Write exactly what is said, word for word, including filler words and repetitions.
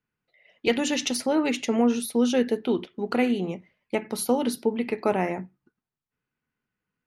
Я дуже щасливий, що можу служити тут, в Україні, як посол Республіки Корея.